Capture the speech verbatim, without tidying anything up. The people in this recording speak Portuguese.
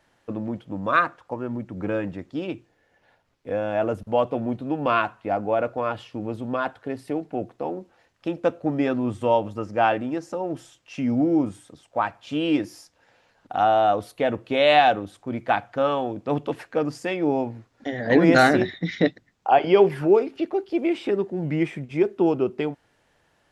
muito no mato, como é muito grande aqui, elas botam muito no mato. E agora com as chuvas o mato cresceu um pouco. Então quem está comendo os ovos das galinhas são os tius, os coatis, uh, os quero-queros, curicacão. Então eu tô ficando sem ovo. É, aí não dá, né? Aí eu vou e fico aqui mexendo com o bicho o dia todo. Eu tenho